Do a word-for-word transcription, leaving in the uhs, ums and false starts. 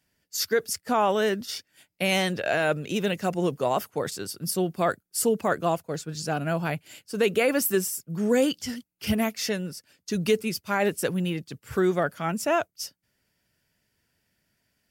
Scripps College, and um, even a couple of golf courses, and Sewell Park, Sewell Park Golf Course, which is out in Ojai. So they gave us this great connections to get these pilots that we needed to prove our concept.